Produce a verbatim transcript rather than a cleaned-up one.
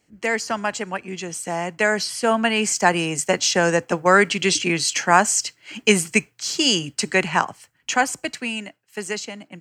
There's so much in what you just said. There are so many studies that show that the word you just used, trust, is the key to good health. Trust between physician and